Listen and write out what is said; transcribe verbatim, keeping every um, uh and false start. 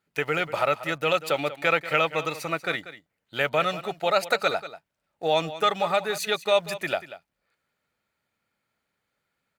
ଯେତେବେଳେ ଭାରତୀୟ ଦଳ ଚମତ୍କାର ଖେଳ ପ୍ରଦର୍ଶନ କରି ଲେବାନନକୁ ପରାସ୍ତ କଲା ଓ ଅନ୍ତର୍ମହାଦେଶୀୟ କପ୍ ଜିତିଲା